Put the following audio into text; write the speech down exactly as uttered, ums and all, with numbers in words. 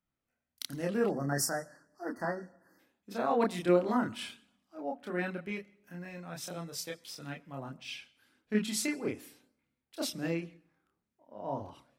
And they're little and they say, okay. You say, oh, what did you do at lunch? I walked around a bit and then I sat on the steps and ate my lunch. Who'd you sit with? Just me. Oh,